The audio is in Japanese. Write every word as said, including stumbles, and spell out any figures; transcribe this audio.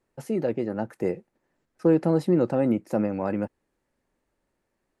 安いだけじゃなくて、そういう楽しみのために行ってた面もありま